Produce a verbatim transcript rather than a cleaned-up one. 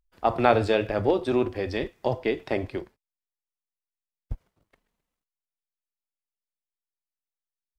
अपना रिजल्ट है वो जरूर भेजें। Okay, thank you.